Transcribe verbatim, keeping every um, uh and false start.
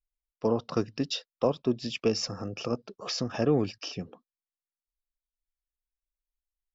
буруутгагдаж, дорд үзэж байсан хандлагад өгсөн хариу үйлдэл юм.